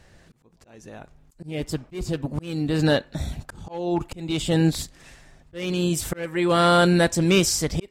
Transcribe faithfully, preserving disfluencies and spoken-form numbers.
before the day's out. Yeah, it's a bitter wind, isn't it? Cold conditions, beanies for everyone. That's a miss. It hit